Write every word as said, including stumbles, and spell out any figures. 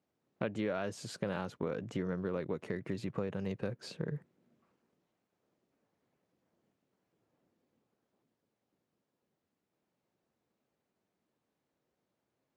Uh, do you, I was just gonna ask, what do you remember, like what characters you played on Apex, or?